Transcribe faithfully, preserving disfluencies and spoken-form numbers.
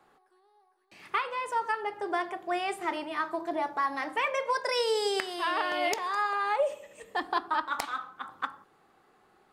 Hai guys, welcome back to Bucket List. Hari ini aku kedatangan Feby Putri. Hai. Hai.